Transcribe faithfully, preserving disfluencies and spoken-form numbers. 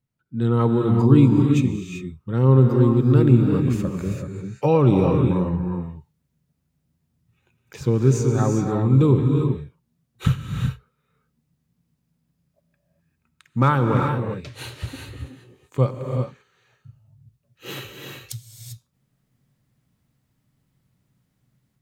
then I would agree with you. But I don't agree with none of you motherfuckers. All of y'all wrong. So this is how we gonna do it. My way. Fuck.